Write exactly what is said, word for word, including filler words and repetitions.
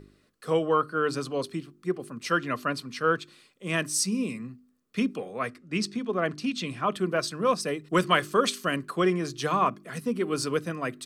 co-workers as well as pe- people from church, you know, friends from church, and seeing people, like these people that I'm teaching how to invest in real estate, with my first friend quitting his job. I think it was within like